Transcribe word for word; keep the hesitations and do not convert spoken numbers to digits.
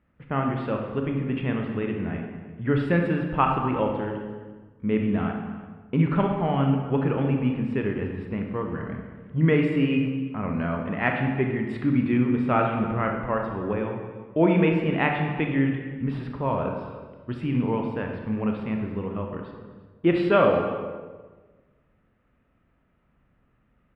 Found yourself flipping through the channels late at night, your senses possibly altered, maybe not, and you come upon what could only be considered as distinct programming. You may see, I don't know, an action-figured Scooby-Doo massaging the private parts of a whale, or you may see an action-figured Missus Claus receiving oral sex from one of Santa's little helpers. If so,